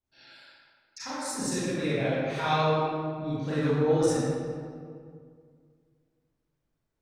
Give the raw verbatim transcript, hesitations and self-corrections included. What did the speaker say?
Talk specifically about how you play the role as an